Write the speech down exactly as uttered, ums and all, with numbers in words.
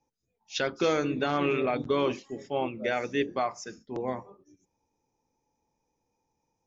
Chacun dans la gorge profonde gardée par ces torrents.